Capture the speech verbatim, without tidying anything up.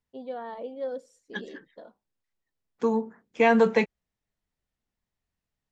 Y yo, ay, Diosito. Tú quedándote